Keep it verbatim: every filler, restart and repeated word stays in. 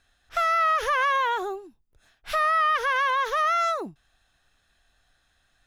Home, home.